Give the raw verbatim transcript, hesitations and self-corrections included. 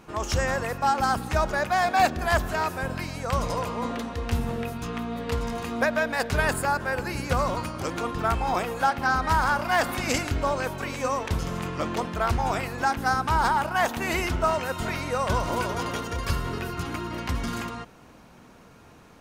Noche de palacio, bebé me estresa perdido. Bebé me estresa perdido. Lo encontramos en la cama, recinto de frío. Lo encontramos en la cama, recinto de frío.